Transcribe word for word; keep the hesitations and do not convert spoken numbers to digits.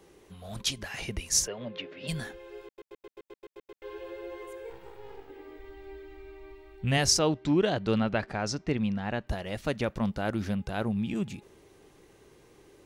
Monte da Redenção Divina? Nessa altura, a dona da casa terminara a tarefa de aprontar o jantar humilde.